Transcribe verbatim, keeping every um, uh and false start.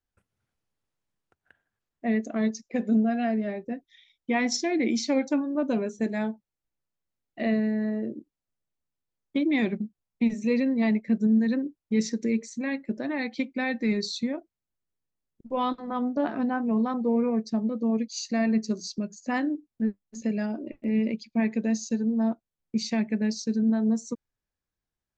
Evet, artık kadınlar her yerde. Yani şöyle iş ortamında da mesela e, bilmiyorum, bizlerin yani kadınların yaşadığı eksiler kadar erkekler de yaşıyor. Bu anlamda önemli olan doğru ortamda doğru kişilerle çalışmak. Sen mesela e, ekip arkadaşlarınla, iş arkadaşlarınla nasıl?